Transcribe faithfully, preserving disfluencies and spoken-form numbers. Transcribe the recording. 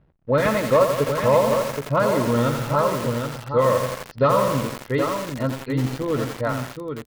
When I got the call, I ran, I ran, her, down the street and into the car.